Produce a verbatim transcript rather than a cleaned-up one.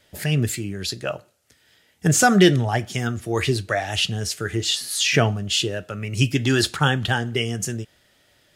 Fame a few years ago. And some didn't like him for his brashness, for his showmanship. I mean, he could do his primetime dance in the